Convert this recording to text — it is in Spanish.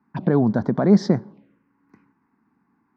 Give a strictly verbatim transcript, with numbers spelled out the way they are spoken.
las preguntas, ¿te parece?